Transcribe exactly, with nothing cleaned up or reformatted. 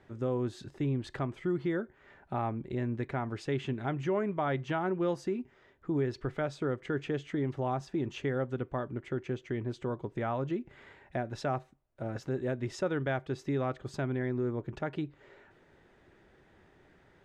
Those themes come through here um, in the conversation. I'm joined by John Wilsey, who is professor of church history and philosophy and chair of the Department of Church History and Historical Theology at the South uh, at the Southern Baptist Theological Seminary in Louisville, Kentucky.